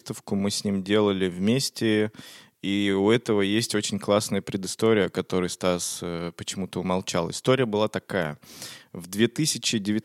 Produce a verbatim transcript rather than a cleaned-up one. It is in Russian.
выставку мы с ним делали вместе, и у этого есть очень классная предыстория, о которой Стас почему-то умолчал. История была такая. В две тысячи девятнадцатом